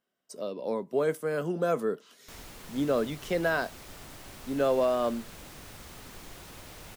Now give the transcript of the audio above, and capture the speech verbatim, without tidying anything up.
uh, or a boyfriend, whomever, you know, you cannot, you know, um,